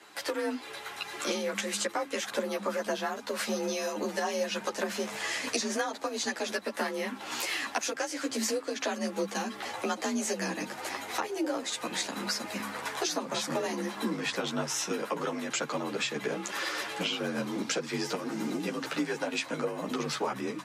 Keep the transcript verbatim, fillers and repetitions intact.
który i oczywiście papież, który nie opowiada żartów i nie udaje, że potrafi i że zna odpowiedź na każde pytanie, a przy okazji chodzi w zwykłych czarnych butach i ma tani zegarek. Fajny gość, pomyślałam sobie. Zresztą po raz kolejny. Myślę, że nas ogromnie przekonał do siebie, że przed wizytą niewątpliwie znaliśmy go dużo słabiej.